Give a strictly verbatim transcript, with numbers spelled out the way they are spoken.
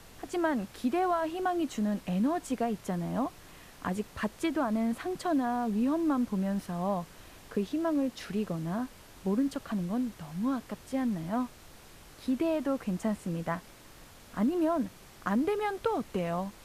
하지만 기대와 희망이 주는 에너지가 있잖아요. 아직 받지도 않은 상처나 위험만 보면서 그 희망을 줄이거나 모른 척하는 건 너무 아깝지 않나요? 기대해도 괜찮습니다. 아니면 안 되면 또 어때요?